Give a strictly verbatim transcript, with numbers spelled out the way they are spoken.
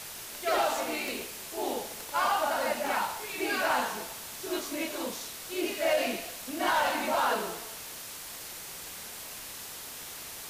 Ποιος είναι που από τα παιδιά πειράζουν τους μυτούς ήθελοι να επιβάλλουν.